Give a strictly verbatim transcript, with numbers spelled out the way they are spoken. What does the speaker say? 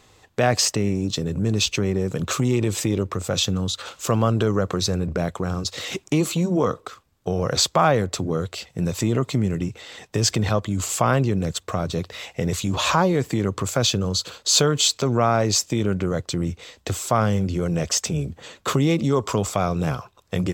backstage and administrative and creative theater professionals from underrepresented backgrounds. If you work or aspire to work in the theater community, this can help you find your next project. And if you hire theater professionals, search the Rise Theater Directory to find your next team. Create your profile now and get